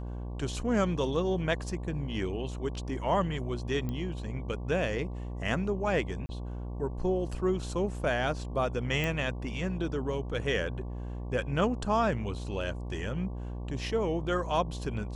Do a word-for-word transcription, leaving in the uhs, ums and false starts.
to swim the little Mexican mules which the army was then using, but they, and the wagons, were pulled through so fast by the men at the end of the rope ahead, that no time was left them to show their obstinacy.